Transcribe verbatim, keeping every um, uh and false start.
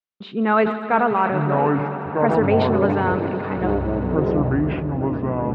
You know, it's got a lot of like, preservationalism and kind of preservationalism.